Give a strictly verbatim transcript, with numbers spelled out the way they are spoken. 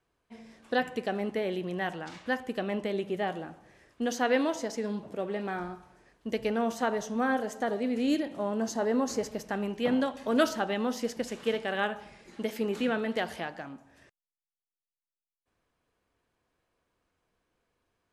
prácticamente eliminarla, prácticamente liquidarla. No sabemos si ha sido un problema de que no sabe sumar, restar o dividir, o no sabemos si es que está mintiendo, o no sabemos si es que se quiere cargar definitivamente al GEACAM.